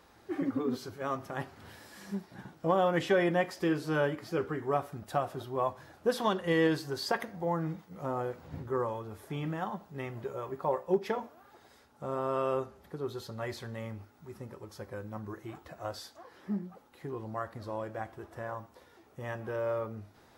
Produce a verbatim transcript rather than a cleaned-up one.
Goes to Valentine. The one I want to show you next is, uh, you can see they're pretty rough and tough as well. This one is the second born uh, girl, a female named, uh, we call her Ocho, uh, because it was just a nicer name. We think it looks like a number eight to us. Cute little markings all the way back to the tail. And um,